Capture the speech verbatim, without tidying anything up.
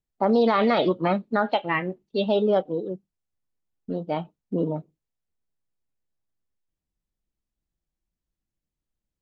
แล้วมีร้านไหนอีกไหมนอกจากร้านที่ให้เลือกนี้อีกมีไหมมีไหม